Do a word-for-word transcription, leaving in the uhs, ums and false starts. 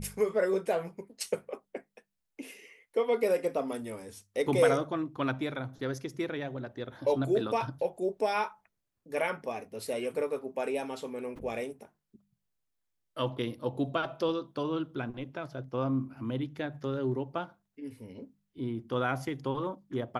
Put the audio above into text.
Tú me preguntas mucho. ¿Cómo que de qué tamaño es? Es Comparado que con, con la Tierra. Ya ves que es tierra y agua la Tierra. Es una ocupa, pelota. ocupa gran parte. O sea, yo creo que ocuparía más o menos un cuarenta. Ok, ocupa todo, todo el planeta, o sea, toda América, toda Europa Ujú. y toda Asia y todo. Y aparte